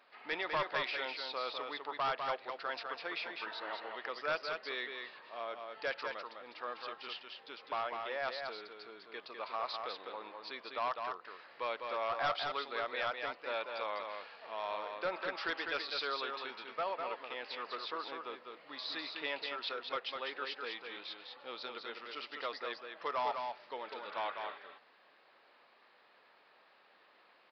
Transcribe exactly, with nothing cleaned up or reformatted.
Many of our patients, uh, so we provide help with transportation, for example, because that's a big uh, detriment in terms of just, just, just buying gas to, to get to the hospital and see the doctor. But uh, absolutely, I mean, I think that uh, uh, doesn't contribute necessarily to the development of cancer, but certainly the, the, we see cancers at much later stages in those individuals just because they've put off going to the doctor.